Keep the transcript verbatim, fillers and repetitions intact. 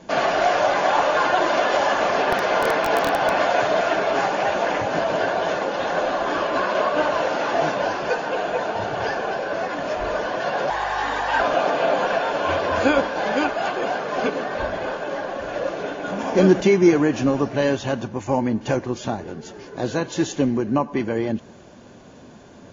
In the T V original, the players had to perform in total silence, as that system would not be very